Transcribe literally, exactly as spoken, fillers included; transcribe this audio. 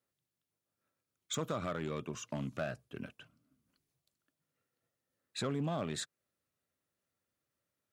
Sotaharjoitus on päättynyt. Se oli maalis